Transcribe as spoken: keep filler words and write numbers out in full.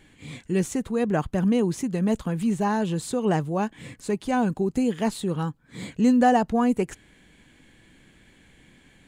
Le site Web leur permet aussi de mettre un visage sur la voix, ce qui a un côté rassurant. Linda Lapointe explique